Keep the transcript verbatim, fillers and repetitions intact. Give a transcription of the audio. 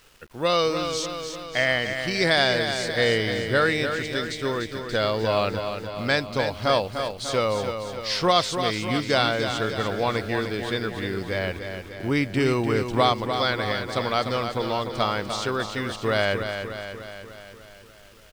Rose, and he has a very interesting story to tell on mental health. So trust me, you guys are going to want to hear this interview that we do with Rob McClanahan, someone I've known for a long time, Syracuse grad.